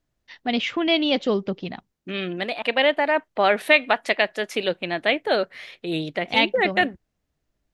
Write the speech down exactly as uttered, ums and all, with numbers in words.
মানে শুনে নিয়ে চলতো কিনা। হুম, মানে একেবারে তারা পারফেক্ট বাচ্চা কাচ্চা ছিল কিনা, তাই তো? এইটা কিন্তু একটা একদম।